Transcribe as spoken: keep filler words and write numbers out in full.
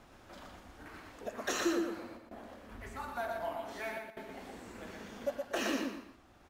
It's not that hard, yeah?